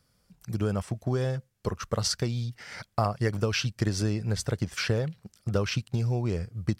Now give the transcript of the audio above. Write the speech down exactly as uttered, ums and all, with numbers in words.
kdo je nafukuje, proč praskají a jak v další krizi nestratit vše. Další knihou je Byt